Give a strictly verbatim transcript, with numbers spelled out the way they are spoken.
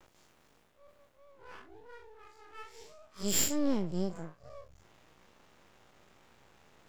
еще не обедал